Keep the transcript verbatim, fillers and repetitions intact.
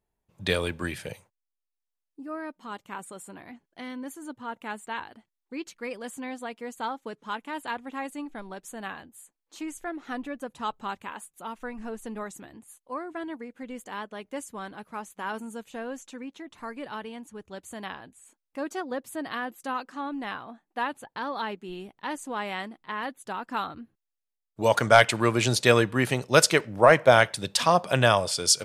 Daily Briefing. You're a podcast listener, and this is a podcast ad. Reach great listeners like yourself with podcast advertising from Libsyn Ads. Choose from hundreds of top podcasts offering host endorsements, or run a reproduced ad like this one across thousands of shows to reach your target audience with Libsyn Ads. Go to libsyn ads dot com now. That's L I B S Y N ads dot com. Welcome back to Real Vision's Daily Briefing. Let's get right back to the top analysis of